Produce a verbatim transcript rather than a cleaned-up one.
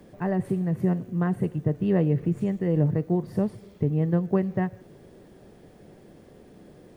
a la asignación más equitativa y eficiente de los recursos, teniendo en cuenta